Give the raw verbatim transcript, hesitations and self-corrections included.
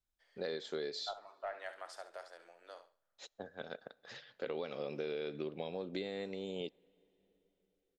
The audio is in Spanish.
Eso las es. montañas más altas del mundo. Pero bueno, donde durmamos bien y